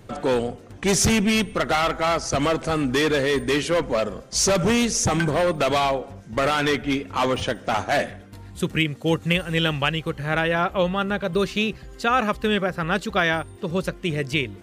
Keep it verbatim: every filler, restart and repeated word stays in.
को किसी भी प्रकार का समर्थन दे रहे देशों पर सभी संभव दबाव बढ़ाने की आवश्यकता है। सुप्रीम कोर्ट ने अनिल अंबानी को ठहराया अवमानना का दोषी। चार हफ्ते में पैसा न चुकाया तो हो सकती है जेल।